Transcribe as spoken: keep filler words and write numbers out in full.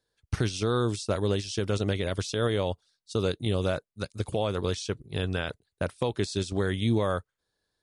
preserves that relationship, doesn't make it adversarial, so that, you know, that, that the quality of the relationship and that, that focus is where you are